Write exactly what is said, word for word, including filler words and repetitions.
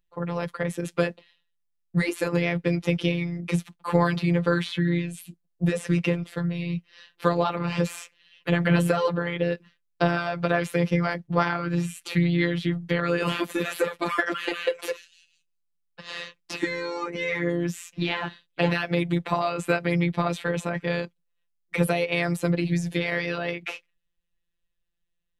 quarter life crisis, but recently I've been thinking, because quarantine anniversary is this weekend for me, for a lot of us, and I'm going to celebrate it. Uh, but I was thinking, like, wow, this is two years. You've barely left this apartment. Two years. Yeah. And that made me pause. That made me pause for a second. Because I am somebody who's very, like,